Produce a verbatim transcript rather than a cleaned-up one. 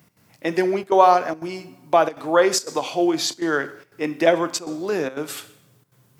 And then we go out and we, by the grace of the Holy Spirit, endeavor to live